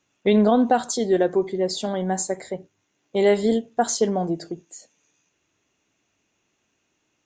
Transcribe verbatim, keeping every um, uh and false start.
Une grande partie de la population est massacrée, et la ville partiellement détruite.